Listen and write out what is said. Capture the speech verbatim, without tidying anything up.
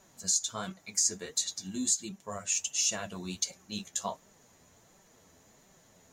this time exhibit the loosely brushed, shadowy technique top.